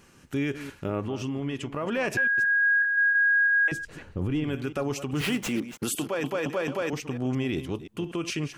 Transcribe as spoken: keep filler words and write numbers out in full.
Ты э, должен уметь управлять. Есть время для того, чтобы жить, и наступает, наступает, наступает, чтобы умереть. Вот тут очень